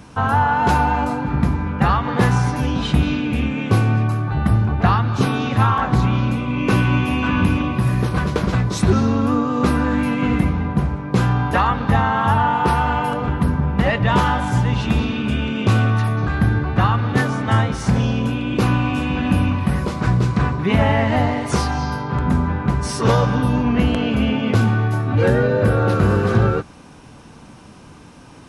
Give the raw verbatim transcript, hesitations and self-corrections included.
Tam neslyší, tam číhá dřív. Stůj tam dál, nedá se žít, tam neznaj smích. Věc slovům mým.